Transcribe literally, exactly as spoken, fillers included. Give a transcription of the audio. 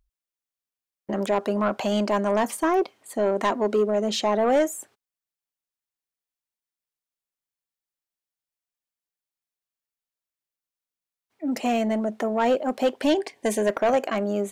I'm dropping more paint on the left side, so that will be where the shadow is. Okay, and then with the white opaque paint, this is acrylic, I'm using